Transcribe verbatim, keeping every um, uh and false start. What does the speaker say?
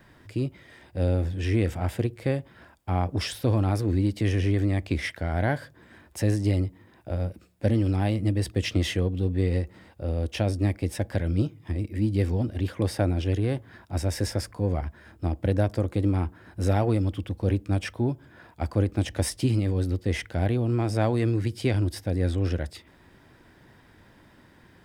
žije v Afrike a už z toho názvu vidíte, že žije v nejakých škárach. Cez deň pre ňu najnebezpečnejšie obdobie je čas dňa, keď sa krmi, hej, vyjde von, rýchlo sa nažerie a zase sa sková. No a predátor, keď má záujem o túto korytnačku a korytnačka stihne vojsť do tej škáry, on má záujem ju vytiahnuť stadia zožrať.